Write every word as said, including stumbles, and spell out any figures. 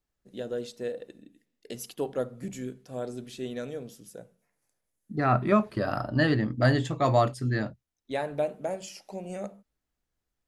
Ya da işte eski toprak gücü tarzı bir şeye inanıyor musun sen? Ya yok ya, ne bileyim, bence çok abartılıyor. Yani ben ben şu konuya